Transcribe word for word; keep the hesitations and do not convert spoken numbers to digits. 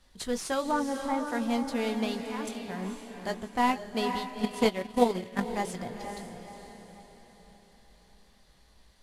which was so long a time for him to remain taciturn that the fact may be considered wholly unprecedented.